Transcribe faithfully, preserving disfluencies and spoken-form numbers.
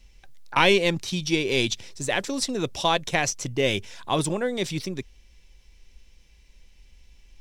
I am T J H. It says, after listening to the podcast today, I was wondering if you think the